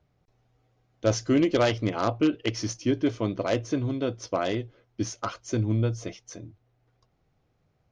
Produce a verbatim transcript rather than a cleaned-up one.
Das Königreich Neapel existierte von dreizehnhundertzwei bis achtzehnhundertsechzehn.